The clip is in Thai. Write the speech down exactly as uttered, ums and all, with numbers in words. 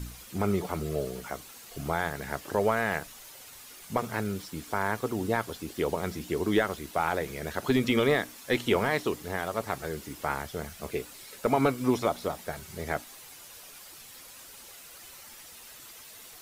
มันมีความงงครับผมว่านะครับเพราะว่าบางอันสีฟ้าก็ดูยากกว่าสีเขียวบางอันสีเขียวก็ดูยากกว่าสีฟ้าอะไรอย่างเงี้ยนะครับคือจริงๆแล้วเนี่ยไอ้เขียวง่ายสุดนะฮะแล้วก็ถัดมาเป็นสีฟ้าใช่ไหมโอเคแต่มันมันดูสลับสลับกันนะครับ